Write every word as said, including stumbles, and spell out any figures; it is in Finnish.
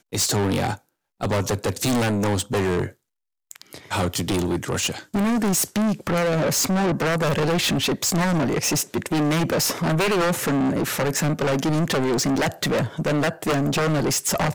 Estonia about that, that Finland knows better how to deal with Russia? You know, these big brother, small brother relationships normally exist between neighbors. And very often, if, for example, I give interviews in Latvia, then Latvian journalists are